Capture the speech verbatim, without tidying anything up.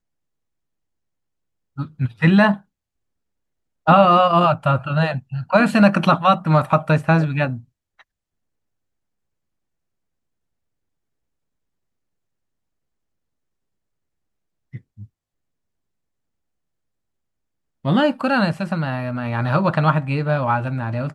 نوتيلا. اه اه اه طب تمام، كويس انك اتلخبطت ما اتحطيتهاش بجد. والله الكرة انا اساسا ما ما- يعني هو كان واحد جايبها وعزمني عليها،